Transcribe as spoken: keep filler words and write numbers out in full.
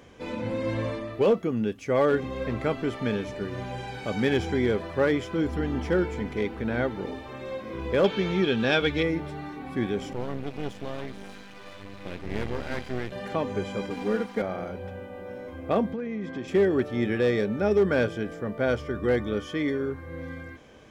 Welcome to Chart and Compass Ministry, a ministry of Christ Lutheran Church in Cape Canaveral, helping you to navigate through the storms of this life by the ever-accurate compass of the Word of God. I'm pleased to share with you today another message from Pastor Greg LaCier,